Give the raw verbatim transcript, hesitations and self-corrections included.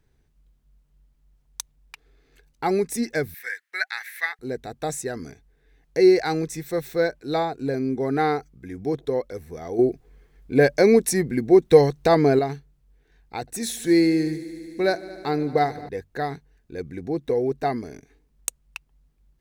Aŋuti eve kple afã le tata sia me, eye aŋuti fefe la le ŋgɔ na blibotɔ eveawo. Le eŋuti blibotɔ tame la, ati sue kple aŋgba ɖeka le blibotɔwo tame.